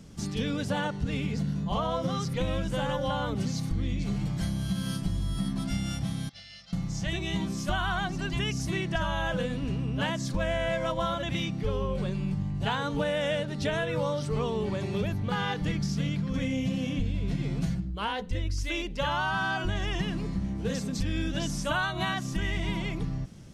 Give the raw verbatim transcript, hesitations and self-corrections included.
Do as I please, all those girls that I want is free. Singing songs of Dixie, darling, that's where I want to be going. Down where the jelly was rolling with my Dixie queen. My Dixie darling, listen to the song I sing.